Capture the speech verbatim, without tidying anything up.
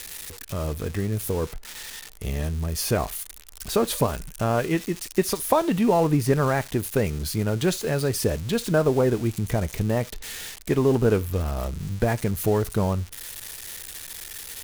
of Adrena Thorpe and myself. So it's fun. Uh, it, it's it's fun to do all of these interactive things. You know, just as I said, just another way that we can kind of connect, get a little bit of uh, back and forth going.